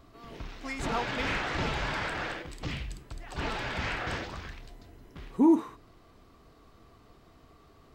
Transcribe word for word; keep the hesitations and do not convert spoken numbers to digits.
Please help me. Whew.